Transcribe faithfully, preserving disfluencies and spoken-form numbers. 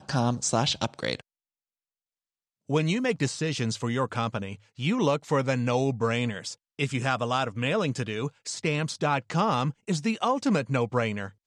com slash upgrade. When you make decisions for your company, you look for the no-brainers. If you have a lot of mailing to do, Stamps dot com is the ultimate no-brainer.